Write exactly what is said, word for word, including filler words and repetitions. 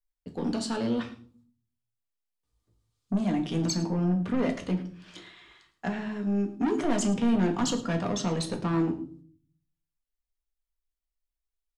kuntosalilla. Mielenkiintoisen kuuluinen projekti. Minkälaisin keinoin asukkaita osallistetaan